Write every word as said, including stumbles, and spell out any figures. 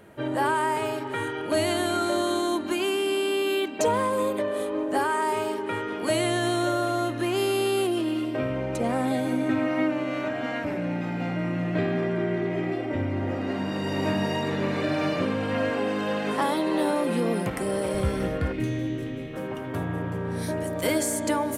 Thy will be done, thy will be done. I know you're good, but this don't